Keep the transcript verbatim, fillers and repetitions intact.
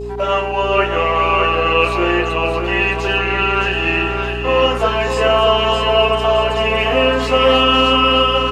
但我愿随从你旨意，我在小草田上。